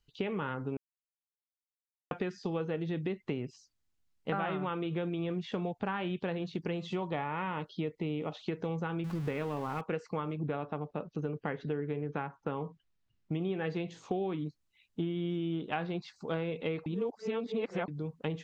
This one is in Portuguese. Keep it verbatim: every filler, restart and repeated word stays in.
queimado, né? Para pessoas L G B Ts. É, vai, ah. uma amiga minha me chamou pra ir, pra gente ir, pra gente jogar, que ia ter, acho que ia ter uns amigos dela lá, parece que um amigo dela tava fazendo parte da organização. Menina, a gente foi e a gente é, é, a gente